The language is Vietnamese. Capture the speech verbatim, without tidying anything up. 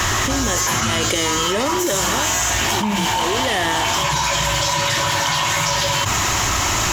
nhưng mà càng ngày càng lớn dần á, thì chị nghĩ là